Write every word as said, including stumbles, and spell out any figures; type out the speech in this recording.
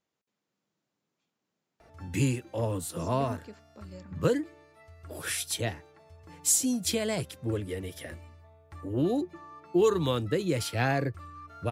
beozor, bir qushcha, sinchalak bo'lgan ekan. U o'rmonda yashar